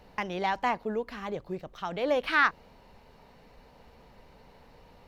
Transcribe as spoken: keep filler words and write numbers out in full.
อันนี้แล้วแต่คุณลูกค้าเดี๋ยวคุยกับเขาได้เลยค่ะ